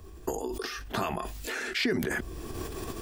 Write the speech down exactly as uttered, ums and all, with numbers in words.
Olur. Tamam. Şimdi